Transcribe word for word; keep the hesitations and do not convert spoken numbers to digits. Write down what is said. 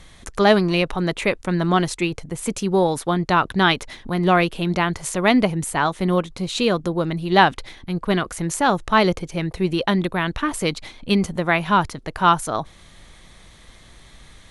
glowingly upon the trip from the monastery to the city walls one dark night, when Laurie came down to surrender himself in order to shield the woman he loved, and Quinnox himself piloted him through the underground passage into the very heart of the castle.